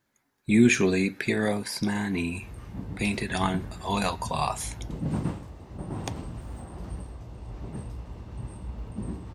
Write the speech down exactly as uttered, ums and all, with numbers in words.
Usually Pirosmani painted on oilcloth.